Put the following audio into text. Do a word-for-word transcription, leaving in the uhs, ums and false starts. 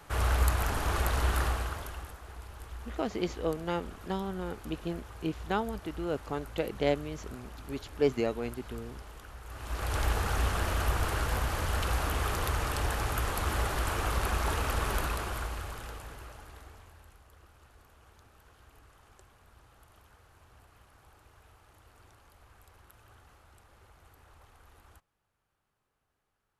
Because it's oh, now now now begin if now want to do a contract there means mm, which place they are going to do.